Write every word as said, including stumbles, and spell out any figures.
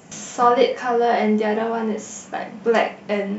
solid colour and the other one is like black and